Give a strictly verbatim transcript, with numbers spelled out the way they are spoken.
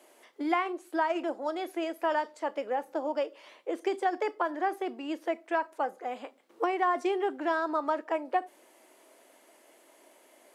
Landslide होने से सड़क क्षतिग्रस्त हो गई। इसके चलते पंद्रह से बीस ट्रक फंस गए हैं। वहीं राजेंद्र ग्राम अमरकंटक